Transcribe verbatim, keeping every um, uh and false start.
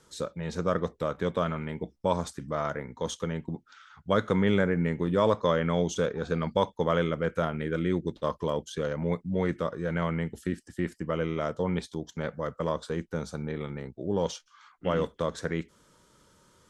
niin se tarkoittaa, että jotain on niin kuin pahasti väärin, koska niin kuin, vaikka Milnerin niin kuin jalka ei nouse ja sen on pakko välillä vetää niitä liukutaklauksia ja muita, ja ne on niin kuin viisikymmentä viisikymmentä välillä, että onnistuuko ne vai pelaako se itsensä niillä niin kuin ulos, vai mm. ottaako se rikki.